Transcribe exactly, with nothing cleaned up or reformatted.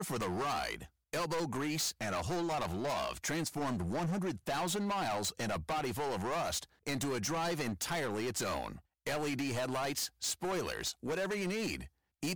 For the ride, elbow grease and a whole lot of love transformed one hundred thousand miles and a body full of rust into a drive entirely its own. L E D headlights, spoilers, whatever you need.